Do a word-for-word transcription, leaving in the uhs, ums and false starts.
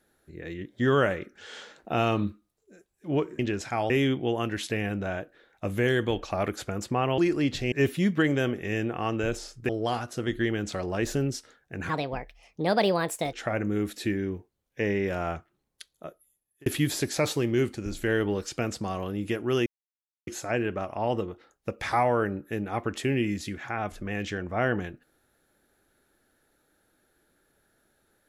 Yeah, you're right. Um, what changes how they will understand that a variable cloud expense model completely change. If you bring them in on this, lots of agreements are licensed and how they work. Nobody wants to try to move to a, uh, uh, if you've successfully moved to this variable expense model and you get really excited about all the, the power and, and opportunities you have to manage your environment,